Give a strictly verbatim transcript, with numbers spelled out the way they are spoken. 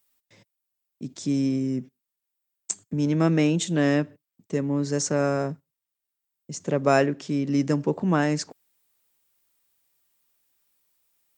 E que minimamente, né, temos essa esse trabalho que lida um pouco mais